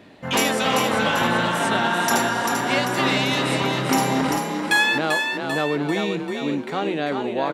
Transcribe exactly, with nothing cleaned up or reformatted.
Now, now when we, when Connie and I were walking